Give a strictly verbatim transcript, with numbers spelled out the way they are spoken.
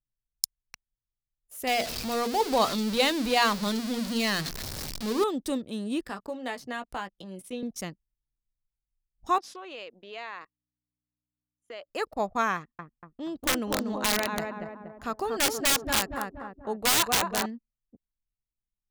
Sɛ morebobɔ mbeambea a hɔn ho hia a, morentum nnyi Kakum National Park nnsi nkyɛn. Hɔ so yɛ bea a sɛ ekɔ hɔ a, nkɔ ne ho ara da. Kakum National Park, Oguaa Aban